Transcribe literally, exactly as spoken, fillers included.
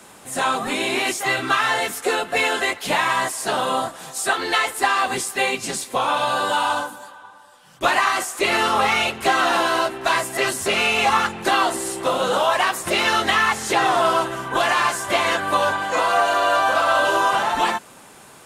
I wish that my lips could build a castle. Some nights I wish they just fall off. But I still wake up, I still see your ghost. Oh Lord, I'm still not sure what I stand for. Oh.